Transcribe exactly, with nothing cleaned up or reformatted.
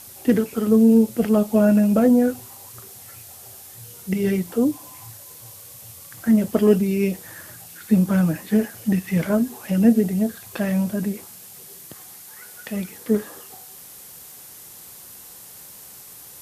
tidak perlu perlakuan yang banyak. Dia itu hanya perlu disimpan aja, disiram, akhirnya jadinya kayak yang tadi, kayak gitu.